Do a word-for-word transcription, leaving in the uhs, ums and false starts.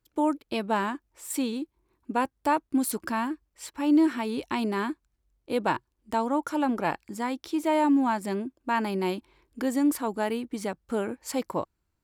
स्प'र्ट एबा सि, बाथटाब मुसुखा, सिफायनो हायि आयना, एबा दावराव खालामग्रा जायखि जाया मुवाजों बानायनाय गोजों सावगारि बिजाबफोर सायख'।